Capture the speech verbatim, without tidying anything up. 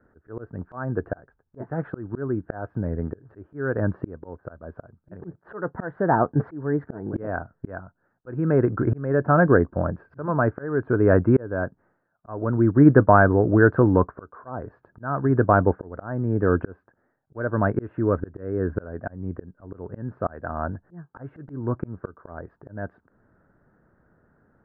if you're listening, find the text. Yeah. It's actually really fascinating to, to hear it and see it both side by side. Anyway. Sort of parse it out and see where he's going with yeah, it. Yeah, yeah. But he made it. He made a ton of great points. Some of my favorites were the idea that uh, when we read the Bible, we're to look for Christ, not read the Bible for what I need or just whatever my issue of the day is that I, I need a little insight on. Yeah. I should be looking for Christ, and that's